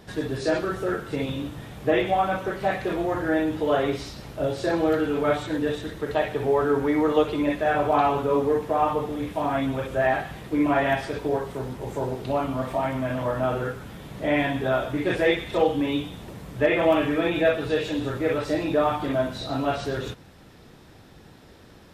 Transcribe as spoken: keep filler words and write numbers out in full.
To December thirteenth, they want a protective order in place uh, similar to the Western District Protective Order. We were looking at that a while ago. We're probably fine with that. We might ask the court for, for one refinement or another. And uh, because they've told me they don't want to do any depositions or give us any documents unless there's